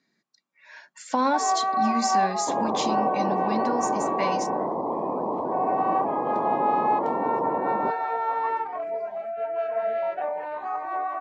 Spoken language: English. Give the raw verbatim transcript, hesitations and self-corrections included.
Fast user switching in Windows is based